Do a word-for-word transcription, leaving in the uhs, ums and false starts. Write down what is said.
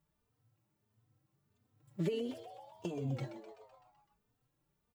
The end.